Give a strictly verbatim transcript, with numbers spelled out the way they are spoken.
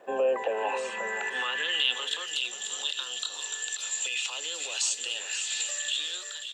Mother never forgave my uncle. My father was dead.